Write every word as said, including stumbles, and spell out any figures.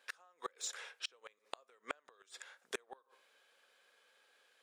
Congress, showing other members there were